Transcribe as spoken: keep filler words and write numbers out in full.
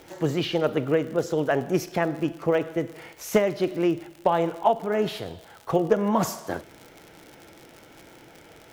position of the great vessel, and this can be corrected surgically by an operation called the mustard.